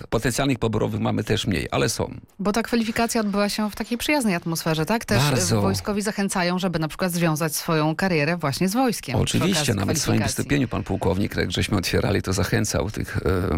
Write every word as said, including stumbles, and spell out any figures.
Potencjalnych poborowych mamy też mniej, ale są. Bo ta kwalifikacja odbyła się w takiej przyjaznej atmosferze, tak? Też Bardzo. Wojskowi zachęcają, żeby na przykład związać swoją karierę właśnie z wojskiem. Oczywiście, nawet w swoim wystąpieniu pan pułkownik, jak żeśmy otwierali, to zachęcał tych